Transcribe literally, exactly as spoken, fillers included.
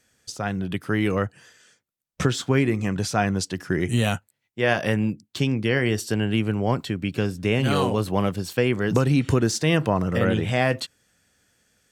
sign the decree or persuading him to sign this decree. Yeah. Yeah, and King Darius didn't even want to because Daniel no. was one of his favorites. But he put his stamp on it already. And he had to.